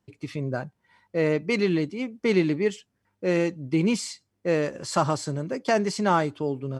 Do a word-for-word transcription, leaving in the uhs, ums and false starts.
perspektifinden e, belirlediği belirli bir e, deniz e, sahasının da kendisine ait olduğuna